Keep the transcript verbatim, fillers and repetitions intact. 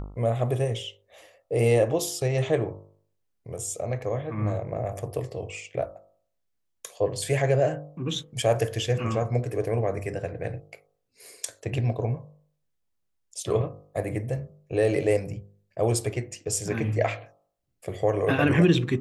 ما حبيتهاش. إيه، بص هي حلوة، بس انا كواحد ما امم ما فضلتهاش، لا خالص. في حاجة بقى بص. مش عارف، ده اكتشاف مش عارف، امم ممكن تبقى تعمله بعد كده، خلي بالك. تجيب مكرونة، تسلقها عادي جدا، اللي هي الأقلام دي، أو سباكيتي، بس سباكيتي ايوه، أحلى في الحوار اللي أقولك انا أنا عليه بحب ده.